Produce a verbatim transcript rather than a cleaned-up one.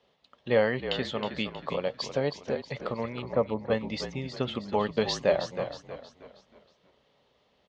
Le orecchie sono piccole, strette e con un incavo ben distinto sul bordo esterno.